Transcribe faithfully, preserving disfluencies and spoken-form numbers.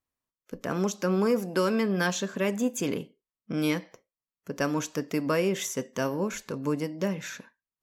Потому что мы в доме наших родителей. Нет, потому что ты боишься того, что будет дальше.